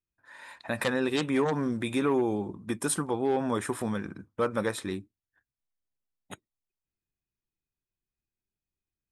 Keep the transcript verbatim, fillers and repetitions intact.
احنا كان الغيب يوم بيجيله بيتصلوا بابوه وامه يشوفوا من الواد ما جاش ليه.